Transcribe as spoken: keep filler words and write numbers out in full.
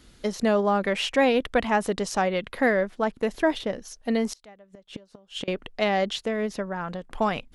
is no longer straight but has a decided curve like the thrushes, and instead of the chisel-shaped edge there is a rounded point.